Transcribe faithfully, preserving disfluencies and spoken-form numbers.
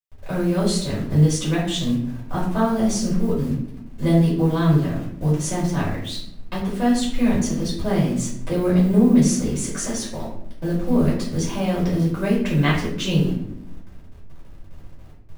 Ariosto in this direction are far less important than the Orlando or the Satires. At the first appearance of his plays, they were enormously successful, and the poet was hailed as a great dramatic genie.